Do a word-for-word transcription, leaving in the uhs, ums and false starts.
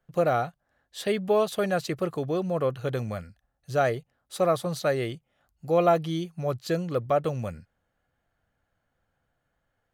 फोरा शैब सन्यासिफोरखौबो मदद होदोंमोन जाय सरासनस्रायै गलागी-मठजों लोब्बा दंमोन।